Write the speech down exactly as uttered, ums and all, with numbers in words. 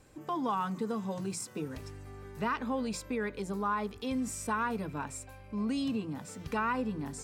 belong to the Holy Spirit. That Holy Spirit is alive inside of us, leading us, guiding us,